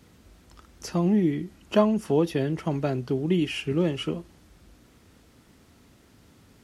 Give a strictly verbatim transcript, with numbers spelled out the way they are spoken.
曾与张佛泉创办独立时论社。